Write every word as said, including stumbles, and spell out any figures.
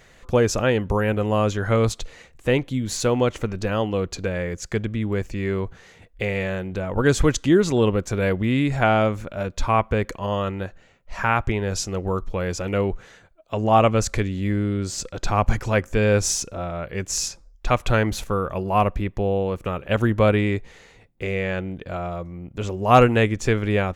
Place. I am Brandon Laws, your host. Thank you so much for the download today. It's good to be with you. And uh, we're going to switch gears a little bit today. We have a topic on happiness in the workplace. I know a lot of us could use a topic like this. Uh, it's tough times for a lot of people, if not everybody. And um, there's a lot of negativity out